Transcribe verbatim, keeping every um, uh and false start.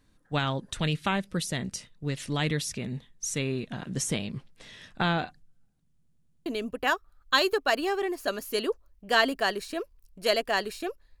while twenty-five percent with lighter skin say uh, the same. Uh, నింపుట ఐదు పర్యావరణ సమస్యలు గాలి కాలుష్యం, జల కాలుష్యం,